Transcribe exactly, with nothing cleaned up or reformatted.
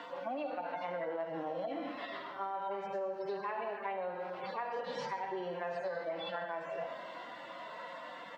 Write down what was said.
any of that ten or eleven million um, is goes to having kind of have such a happy investor benchmark as